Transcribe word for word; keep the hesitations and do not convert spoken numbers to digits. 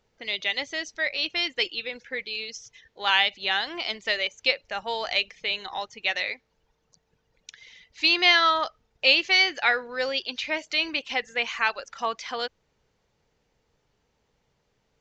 parthenogenesis for aphids. They even produce live young, and so they skip the whole egg thing altogether. Female aphids are really interesting because they have what's called tele